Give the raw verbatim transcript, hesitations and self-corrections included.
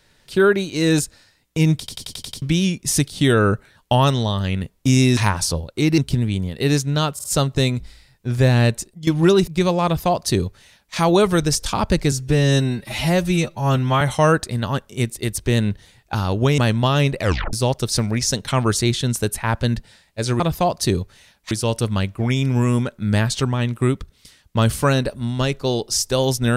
Security is in be secure online is hassle. It is inconvenient. It is not something that you really give a lot of thought to. However, this topic has been heavy on my heart, and on, it's it's been uh, weighing my mind as a result of some recent conversations that's happened as a lot of thought to. As a result of my Green Room Mastermind group, my friend Michael Stelzner